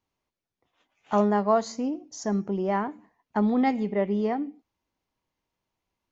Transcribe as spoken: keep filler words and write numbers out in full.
El negoci s'amplià amb una llibreria.